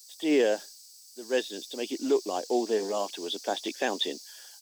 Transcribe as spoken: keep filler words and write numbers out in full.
steer the residents to make it look like all they were after was a plastic fountain.